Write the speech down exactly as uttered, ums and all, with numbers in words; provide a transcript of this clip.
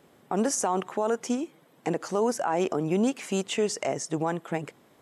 on the sound quality and a close eye on unique features as the One Crank.